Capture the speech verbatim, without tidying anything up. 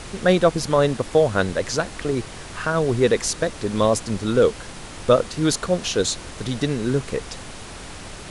He'd made up his mind beforehand exactly how he had expected Marsden to look, but he was conscious that he didn't look it.